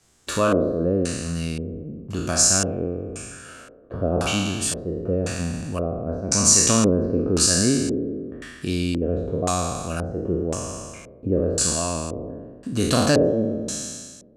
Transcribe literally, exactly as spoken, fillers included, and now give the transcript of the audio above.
Toi, le soleil, on est de passage euh, très rapide sur cette terre. Donc, voilà, à cinquante-sept ans, il reste quelques années et il restera voilà, cette voie. Il restera des tentatives